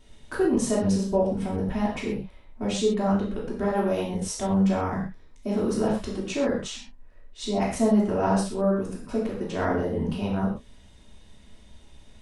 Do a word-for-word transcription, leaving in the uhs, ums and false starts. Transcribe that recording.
Couldn't, said Missus Bolton from the pantry, where she had gone to put the bread away in its stone jar, if it was left to the church. She accented the last word with the click of the jar lid and came out.